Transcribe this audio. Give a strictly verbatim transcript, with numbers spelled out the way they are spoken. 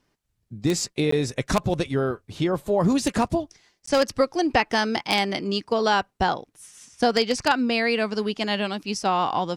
this is a couple that you're here for. Who's the couple? So it's Brooklyn Beckham and Nicola Beltz. So they just got married over the weekend. I don't know if you saw all the